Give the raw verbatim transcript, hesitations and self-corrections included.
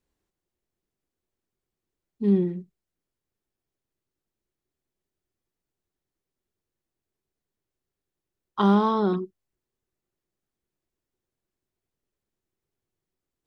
음, 아,